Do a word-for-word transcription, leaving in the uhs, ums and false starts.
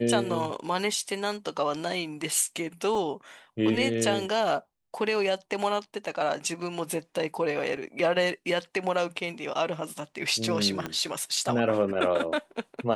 ちゃんのえ真似してなんとかはないんですけど、ー、お姉ちゃんえがこれをやってもらってたから自分も絶対これをやる。やれ、やってもらう権利はあるはずだっていう主ー、張をしま、うん。します、したわ。なるほど、なるほど。ま